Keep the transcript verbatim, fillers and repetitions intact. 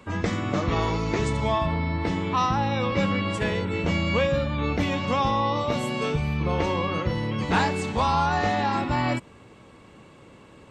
The longest walk I'll ever take will be across the floor. That's why